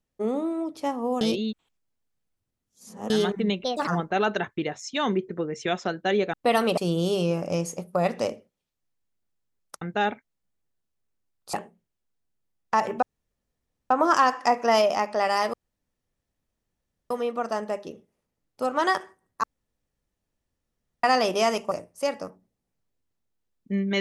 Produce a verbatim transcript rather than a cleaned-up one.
Muchas horas ahí. Además tiene que Esa. aguantar la transpiración, ¿viste? Porque si va a saltar y a Pero mira, sí, es, es fuerte. cantar. O sea, a- va- vamos a acla- aclarar algo muy importante aquí. Tu hermana era la idea de correr, ¿cierto? Me